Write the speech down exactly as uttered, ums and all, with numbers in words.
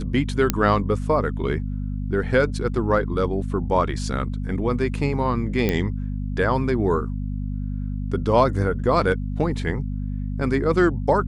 beat their ground methodically, their heads at the right level for body scent, and when they came on game, down they were. The dog that had got it, pointing, and the other barking.